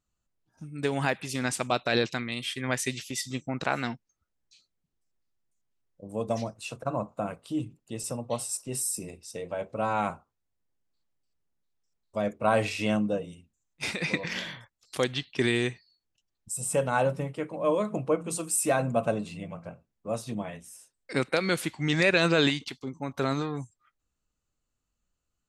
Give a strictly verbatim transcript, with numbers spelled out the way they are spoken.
Deu um hypezinho nessa batalha também. Acho que não vai ser difícil de encontrar, não. Eu vou dar uma. Deixa eu até anotar aqui, porque esse eu não posso esquecer. Isso aí vai para vai para agenda aí. Pode crer. Esse cenário eu tenho que eu acompanho porque eu sou viciado em batalha de rima, cara. Gosto demais. Eu também, eu fico minerando ali, tipo, encontrando.